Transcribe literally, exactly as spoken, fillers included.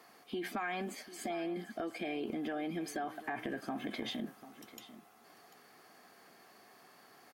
He finds Sang okay, enjoying himself after the competition.